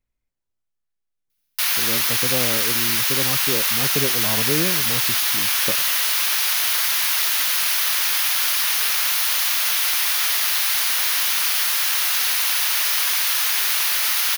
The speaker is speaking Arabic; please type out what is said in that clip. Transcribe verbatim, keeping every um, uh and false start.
يبقى انت كده ال... كده معاك معاك كده العربية ومعاك السقف.